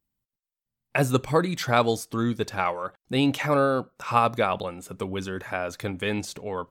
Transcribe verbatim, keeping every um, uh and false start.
As the party travels through the tower, they encounter hobgoblins that the wizard has convinced or